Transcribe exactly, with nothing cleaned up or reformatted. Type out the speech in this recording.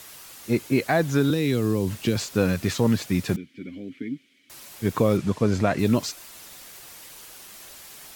it, it adds a layer of just uh, dishonesty to the, to the whole thing, because because it's like you're not